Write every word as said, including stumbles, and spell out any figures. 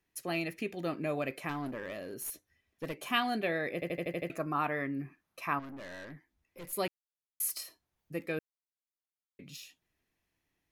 explain, if people don't know what a calendar is, that a calendar, it, it, it, it's like a modern calendar. It's like that goes